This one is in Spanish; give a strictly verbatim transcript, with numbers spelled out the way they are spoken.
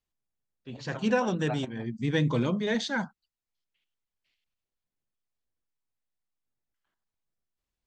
¿Y Shakira dónde vive? ¿Vive en Colombia ella?